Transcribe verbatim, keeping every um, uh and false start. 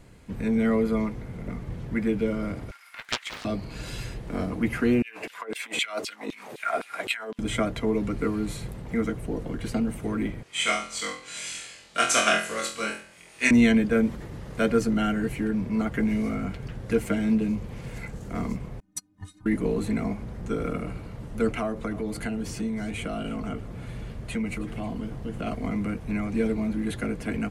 in Narrowzone. Uh, we did uh, a good job. Uh, we created quite a few shots. I mean, I, I can't remember the shot total, but there was, I think it was like four, or just under forty shots. So that's a high for us. But in the end, it doesn't. That doesn't matter if you're not going to uh, defend. And um, three goals, you know, the their power play goal is kind of a seeing eye shot. I don't have too much of a problem with, with that one, but you know, the other ones we just got to tighten up.